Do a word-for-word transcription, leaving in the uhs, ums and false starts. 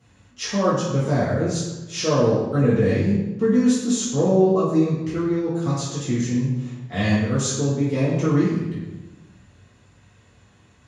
Charles d'Affaires, Charles Ernadet, produced the scroll of the imperial constitution, and Erskine began to read.